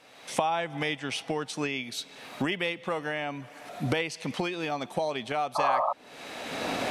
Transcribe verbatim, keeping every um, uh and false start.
Five major sports leagues rebate program based completely on the Quality Jobs Act.